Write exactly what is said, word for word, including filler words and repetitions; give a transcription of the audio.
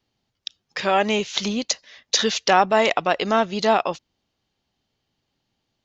Kearney flieht, trifft dabei aber immer wieder auf